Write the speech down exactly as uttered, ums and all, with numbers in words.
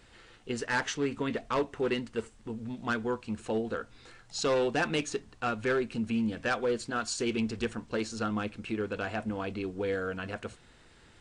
is actually going to output into the, my working folder. So that makes it uh, very convenient. That way it's not saving to different places on my computer that I have no idea where, and I'd have to